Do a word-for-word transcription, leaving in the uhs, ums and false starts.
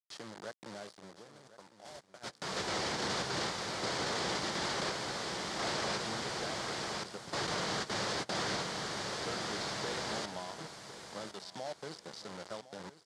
recognizing women from all facets of the stay-at-home mom runs a small business in the health and